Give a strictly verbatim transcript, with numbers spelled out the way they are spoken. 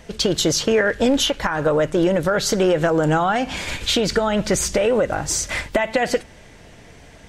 teaches here in Chicago at the University of Illinois. She's going to stay with us. That does it.